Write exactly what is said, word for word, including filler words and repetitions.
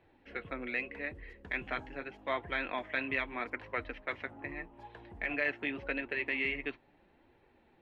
Description में link है and साथ ही साथ इसको ऑफलाइन ऑफलाइन भी आप मार्केट से परचेस कर सकते हैं। एंड गाइस इसको यूज़ करने का तरीका यही है कि